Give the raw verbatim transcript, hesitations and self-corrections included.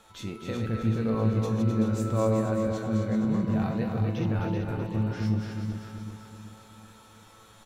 C'è un capitolo della storia della Seconda Guerra Mondiale originale, l'ho conosciuto.